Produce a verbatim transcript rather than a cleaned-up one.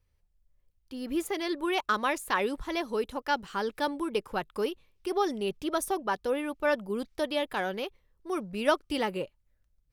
TV চেনেলবোৰে আমাৰ চাৰিওফালে হৈ থকা ভাল কামবোৰ দেখুওৱাতকৈ কেৱল নেতিবাচক বাতৰিৰ ওপৰত গুৰুত্ব দিয়াৰ কাৰণে মোৰ বিৰক্তি লাগে।